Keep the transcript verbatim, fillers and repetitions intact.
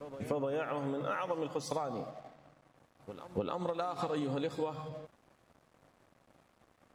فضياعه من أعظم الخسران. والأمر الآخر أيها الإخوة